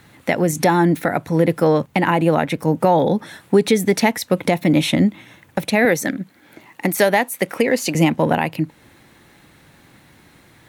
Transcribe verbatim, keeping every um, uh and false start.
that was done for a political and ideological goal, which is the textbook definition of terrorism. And so that's the clearest example that I can